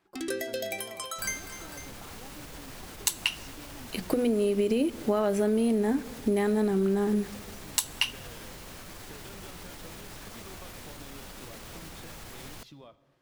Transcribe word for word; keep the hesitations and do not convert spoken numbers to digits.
ikumi n'ibiri wabaza mina nane na munane.